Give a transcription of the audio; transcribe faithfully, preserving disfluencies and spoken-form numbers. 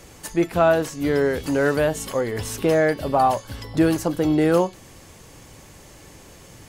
because you're nervous or you're scared about doing something new.